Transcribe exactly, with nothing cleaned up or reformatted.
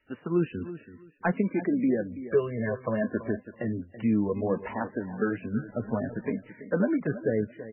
The solutions. I think you can be a billionaire philanthropist and do a more passive version of philanthropy. But let me just say,